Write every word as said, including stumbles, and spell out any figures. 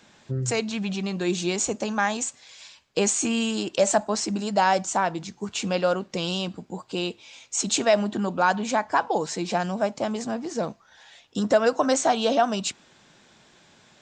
Hum. Você dividindo em dois dias, você tem mais esse, essa possibilidade, sabe? De curtir melhor o tempo, porque se tiver muito nublado, já acabou. Você já não vai ter a mesma visão. Então, eu começaria realmente